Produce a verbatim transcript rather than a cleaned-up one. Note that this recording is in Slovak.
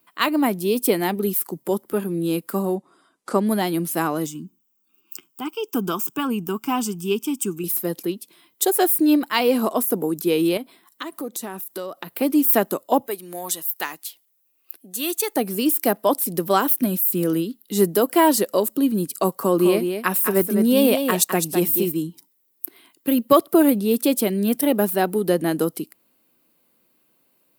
Ak má dieťa na blízku podporu niekoho, komu na ňom záleží. Takýto dospelý dokáže dieťaťu vysvetliť, čo sa s ním a jeho osobou deje, ako často a kedy sa to opäť môže stať. Dieťa tak získa pocit vlastnej síly, že dokáže ovplyvniť okolie a svet, a svet nie je až tak desivý. Pri podpore dieťaťa netreba zabúdať na dotyk.